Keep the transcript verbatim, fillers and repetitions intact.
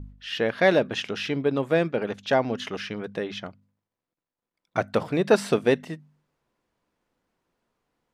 שהחלה ב-שלושים בנובמבר אלף תשע מאות שלושים ותשע. התוכנית הסובייטית